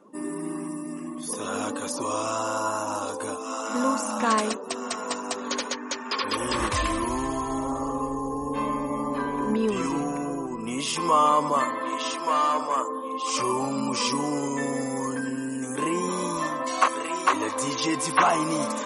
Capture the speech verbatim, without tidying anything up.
Saga Swaga Blue Sky Music Nishmama Nishmama Shum Shum Ri Le D J Divine